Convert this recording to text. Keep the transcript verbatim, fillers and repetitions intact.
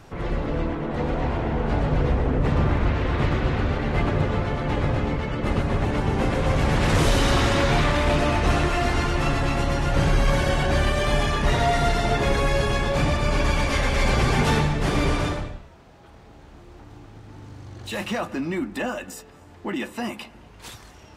Check out the new duds. What do you think?